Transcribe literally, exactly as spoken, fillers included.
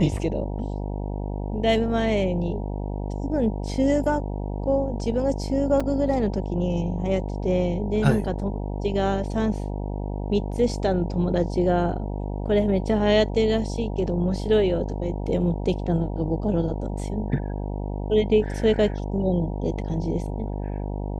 ですけど、だいぶ前に、多分中学校、自分が中学ぐらいの時に流行ってて、で、なはい。んか友達がさん、みっつ下の友達が、これめっちゃ流行ってるらしいけど面白いよとか言って持ってきたのがボカロだったんですよね。それで、それが聞くようになってって感じですね。